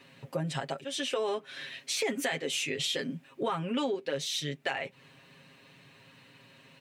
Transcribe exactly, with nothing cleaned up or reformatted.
观察到，就是说现在的学生，网络的时代，